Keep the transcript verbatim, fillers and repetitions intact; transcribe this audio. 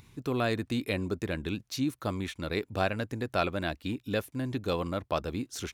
ആയിരത്തി തൊള്ളായിരത്തി എൺപത്തിരണ്ടിൽ ചീഫ് കമ്മീഷണറെ ഭരണത്തിന്റെ തലവനാക്കി ലഫ്റ്റനന്റ് ഗവർണർ പദവി സൃഷ്ടിച്ചു.